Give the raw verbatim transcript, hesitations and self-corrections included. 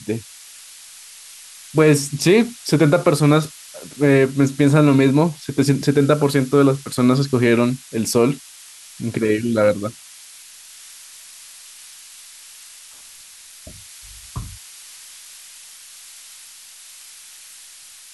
Pues sí, setenta personas eh, pues, piensan lo mismo. setecientos setenta por ciento de las personas escogieron el sol. Increíble, la verdad.